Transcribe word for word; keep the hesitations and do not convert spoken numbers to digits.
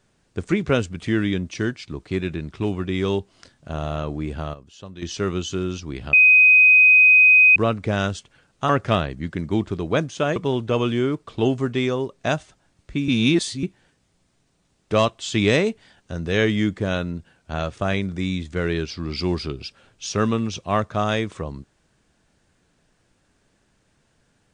The Free Presbyterian Church, located in Cloverdale, uh, we have Sunday services, we have broadcast archive. You can go to the website, w w w dot cloverdale f p c dot c a, and there you can uh, find these various resources. Sermons archive from